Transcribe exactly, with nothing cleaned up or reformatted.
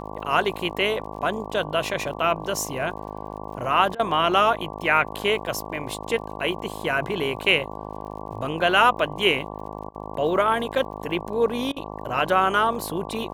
आलिखिते पञ्चदशशताब्दस्य राजमाला इत्याख्ये कस्मिंश्चित् ऐतिह्याभिलेखे बङ्गलापद्ये पौराणिकत्रिपुरीराजानां सूची